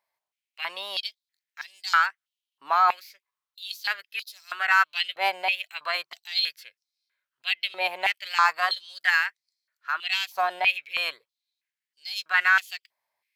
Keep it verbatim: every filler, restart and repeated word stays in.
पनीर, अंडा, मांस ई सब किछ हमरा बनबे नहीं अबैत अछि। बड्ड मेहनत लागल मुदा हमरा सँ नहीं भेल, नहीं बना सक